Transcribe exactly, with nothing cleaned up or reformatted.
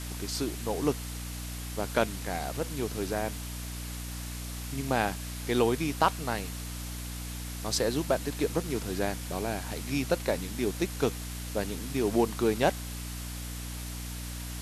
một cái sự nỗ lực và cần cả rất nhiều thời gian. Nhưng mà cái lối đi tắt này nó sẽ giúp bạn tiết kiệm rất nhiều thời gian. Đó là hãy ghi tất cả những điều tích cực và những điều buồn cười nhất